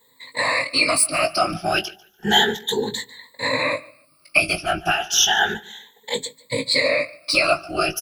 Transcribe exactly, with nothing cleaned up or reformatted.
Én azt látom, hogy nem tud egyetlen párt sem egy, egy kialakult